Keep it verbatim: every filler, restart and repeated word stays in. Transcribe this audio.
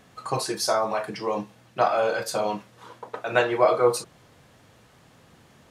percussive sound like a drum, not a, a tone. And then you want to go to